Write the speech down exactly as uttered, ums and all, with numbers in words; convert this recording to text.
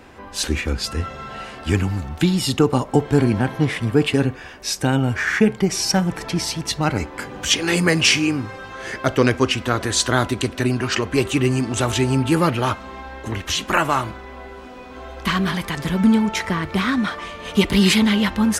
Slyšel jste? Jenom výzdoba opery na dnešní večer stála šedesát tisíc marek. Přinejmenším. A to nepočítáte ztráty, ke kterým došlo pětidenním uzavřením divadla. Kvůli přípravám. Támhle ta drobňoučká dáma je prý žena japonského